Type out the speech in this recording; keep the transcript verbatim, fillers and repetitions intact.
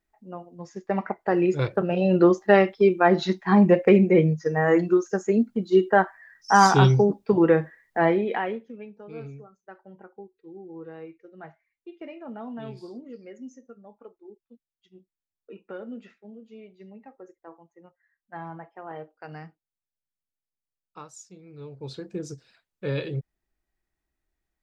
No, no sistema capitalista É, também, a indústria é que vai ditar independente, né? A indústria sempre dita a, a sim. cultura. Aí, aí que vem todo esse Uhum, lance da contracultura e tudo mais. E querendo ou não, né, o isso. grunge mesmo se tornou produto de- e pano de fundo de, de muita coisa que estava acontecendo na, naquela época, né? Ah, sim, não, com certeza. É,